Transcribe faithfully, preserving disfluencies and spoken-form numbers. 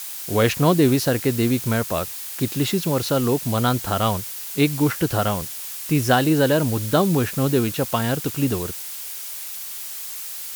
वैष्णो देवीसारके देवीक मेळपाक, कितलींशींच वर्सां लोक मनांत थारावन, एक गोश्ट थारावन, ती जाली जाल्यार मुद्दाम वैष्णो देवीच्या पांयार तकली दवरतात.